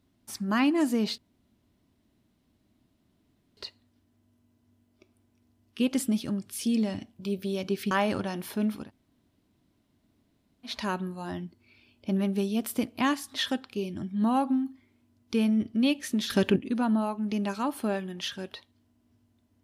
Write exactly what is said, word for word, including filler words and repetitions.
Aus meiner Sicht geht es nicht um Ziele, die wir definieren oder in fünf oder nicht haben wollen. Denn wenn wir jetzt den ersten Schritt gehen und morgen den nächsten Schritt und übermorgen den darauffolgenden Schritt,